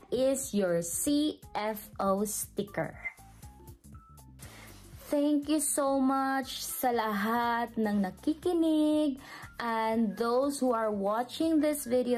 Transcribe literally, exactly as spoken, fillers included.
is your C F O sticker. Thank you so much sa lahat ng nakikinig and those who are watching this video.